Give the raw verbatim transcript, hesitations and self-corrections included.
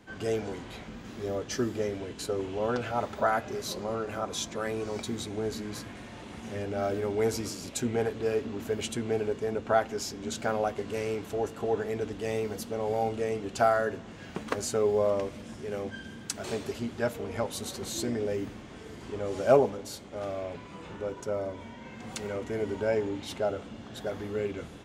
game week, you know, a true game week. So learning how to practice, learning how to strain on Tuesday, Wednesdays. And, uh, you know, Wednesdays is a two-minute day. We finish two minutes at the end of practice, and just kind of like a game, fourth quarter, end of the game. It's been a long game. You're tired. And so, uh, you know, I think the heat definitely helps us to simulate, you know, the elements. Uh, but, uh, you know, at the end of the day, we just got to just got to be ready to